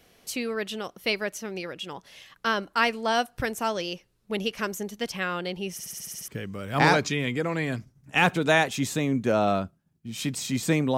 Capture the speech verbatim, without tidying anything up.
two original favorites from the original. Um, I love Prince Ali when he comes into the town and he's okay, buddy. I'm gonna At, let you in. Get on in. After that, she seemed uh, she she seemed